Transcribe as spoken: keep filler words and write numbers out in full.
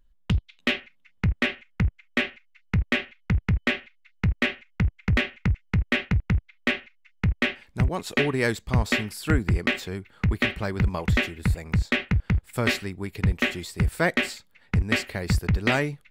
Now once audio's passing through the I M P two, we can play with a multitude of things. Firstly, we can introduce the effects, in this case the delay,